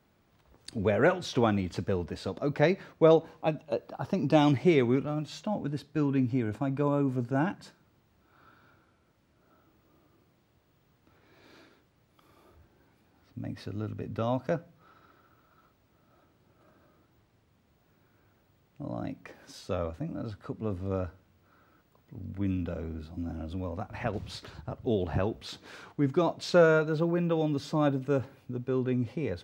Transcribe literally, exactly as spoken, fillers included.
Where else do I need to build this up? Okay, well, I, I think down here, we'll I'll start with this building here. If I go over that, makes it a little bit darker, like so. I think there's a couple of, uh, couple of windows on there as well. That helps. That all helps. We've got uh, there's a window on the side of the the building here. So